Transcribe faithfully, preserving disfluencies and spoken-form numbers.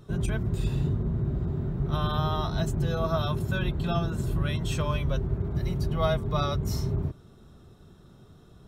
the trip. Uh, I still have thirty kilometers of range showing, but I need to drive about